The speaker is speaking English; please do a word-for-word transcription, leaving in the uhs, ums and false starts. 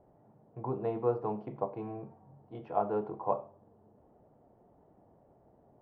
Good neighbors don't keep talking each other to court.